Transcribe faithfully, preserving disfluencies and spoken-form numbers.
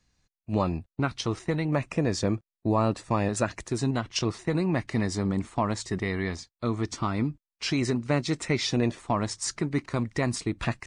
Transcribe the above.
one. Natural thinning mechanism. Wildfires act as a natural thinning mechanism in forested areas. Over time, trees and vegetation in forests can become densely packed